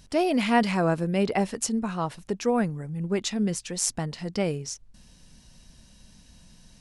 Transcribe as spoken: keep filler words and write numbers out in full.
Dane had, however, made efforts in behalf of the drawing-room in which her mistress spent her days.